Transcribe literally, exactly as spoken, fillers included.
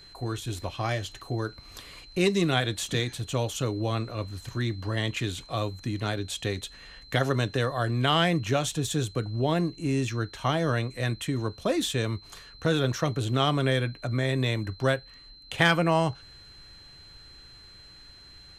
of course, is the highest court in the United States. It's also one of the three branches of the United States government. There are nine justices, but one is retiring, and to replace him, President Trump has nominated a man named Brett Kavanaugh.